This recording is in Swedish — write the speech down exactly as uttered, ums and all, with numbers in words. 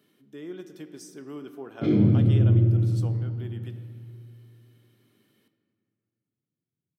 Det är ju lite typiskt Rutherford här att agera mitt under säsongen. Nu blir det ju